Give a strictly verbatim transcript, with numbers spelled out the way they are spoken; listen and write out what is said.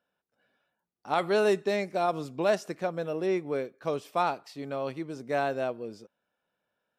I really think I was blessed to come in the league with Coach Fox. You know, he was a guy that was